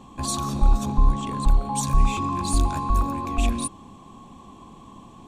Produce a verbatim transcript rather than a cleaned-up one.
از خالق مجزا سرش از